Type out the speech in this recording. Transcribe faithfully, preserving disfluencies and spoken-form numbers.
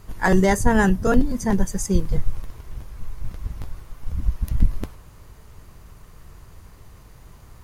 Aldea San Antonio y Santa Cecilia.